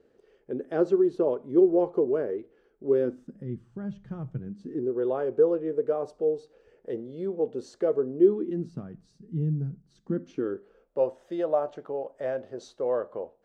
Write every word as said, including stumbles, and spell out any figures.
And as a result, you'll walk away with a fresh confidence in the reliability of the Gospels, and you will discover new insights in Scripture, both theological and historical.